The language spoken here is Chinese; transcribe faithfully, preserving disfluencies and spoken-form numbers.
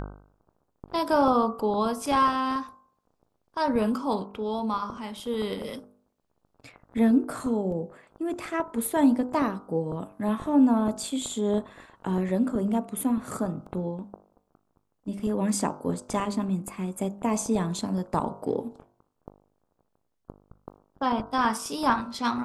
那个国家，它的人口多吗？还是人口，因为它不算一个大国，然后呢，其实呃人口应该不算很多，你可以往小国家上面猜，在大西洋上的岛国。在大西洋上？